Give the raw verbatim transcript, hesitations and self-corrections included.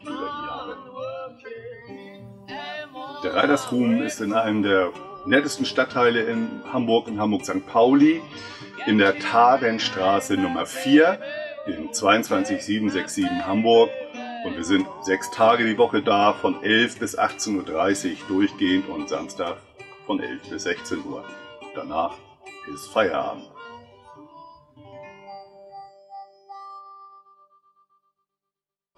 Der Reinersruhm ist in einem der nettesten Stadtteile in Hamburg, in Hamburg-Sankt Pauli, in der Tadenstraße Nummer vier in zweiundzwanzig sieben sechs sieben Hamburg. Und wir sind sechs Tage die Woche da, von elf bis achtzehn Uhr dreißig durchgehend und Samstag von elf bis sechzehn Uhr. Danach ist Feierabend.